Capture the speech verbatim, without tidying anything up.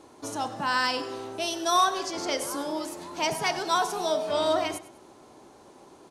Só Pai, em nome de Jesus, recebe o nosso louvor, recebe